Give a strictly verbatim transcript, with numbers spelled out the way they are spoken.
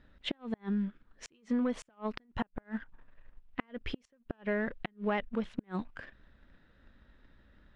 Shell them, season with salt and pepper, add a piece of butter and wet with milk.